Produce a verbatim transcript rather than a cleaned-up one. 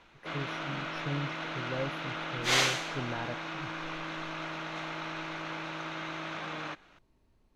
Education changed her life and career dramatically.